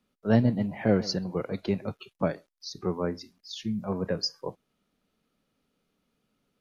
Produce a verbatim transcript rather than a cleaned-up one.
Lennon and Harrison were again occupied supervising string overdubs for